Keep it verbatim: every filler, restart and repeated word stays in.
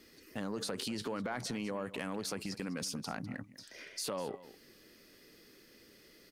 and it looks like he's going back to New York, and it looks like he's going to miss some time here. So